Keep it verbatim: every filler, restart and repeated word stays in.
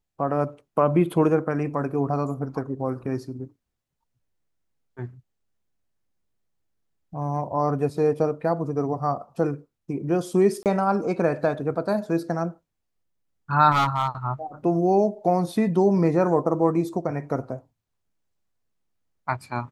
पढ़ा। अभी थोड़ी देर पहले ही पढ़ के उठा था तो फिर तेरे को कॉल किया इसीलिए। हम्म। अ, और जैसे चल क्या पूछे तेरे को, हाँ चल ठीक, जो स्विस कैनाल एक रहता है तुझे पता है स्विस कैनाल? हाँ हाँ हाँ हाँ। तो वो कौन सी दो मेजर वाटर बॉडीज को कनेक्ट करता है? अच्छा।